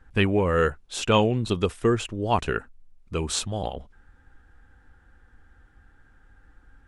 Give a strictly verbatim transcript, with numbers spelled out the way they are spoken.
They were stones of the first water, though small.